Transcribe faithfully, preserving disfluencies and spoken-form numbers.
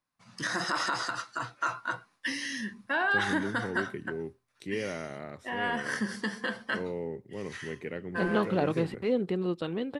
Entonces no es un hobby que yo quiera hacer o, bueno, me quiera Ah, no, comprometer a claro que sí, hacer. entiendo totalmente.